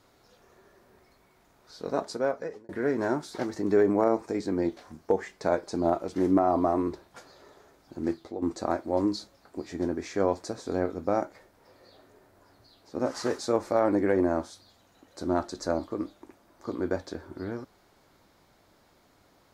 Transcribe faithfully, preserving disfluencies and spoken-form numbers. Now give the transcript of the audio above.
So that's about it in the greenhouse. Everything doing well. These are my bush type tomatoes, my Marmande and my plum type ones, which are going to be shorter, so they're at the back. So that's it so far in the greenhouse. Tomato time. Couldn't couldn't be better, really.